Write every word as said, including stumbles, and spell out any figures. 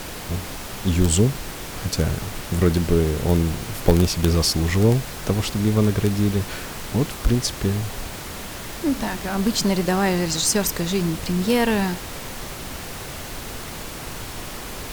Юзу, хотя вроде бы он вполне себе заслуживал того, чтобы его наградили. Вот, в принципе... Ну так, обычная рядовая режиссерская жизнь, премьеры.